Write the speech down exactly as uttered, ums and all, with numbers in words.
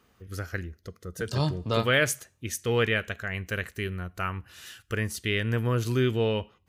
Взагалі. Тобто це, да, типу, да. квест, історія така інтерактивна. Там, в принципі, неможливо